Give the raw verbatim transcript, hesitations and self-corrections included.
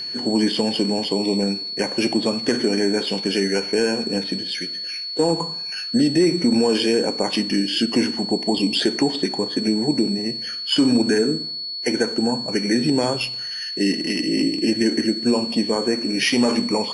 propositions selon son domaine. Et après, je présente quelques réalisations que j'ai eu à faire, et ainsi de suite. Donc, l'idée que moi j'ai à partir de ce que je vous propose de cette offre, c'est quoi? C'est de vous donner ce modèle exactement avec les images et, et, et, le, et le plan qui va avec, le schéma du plan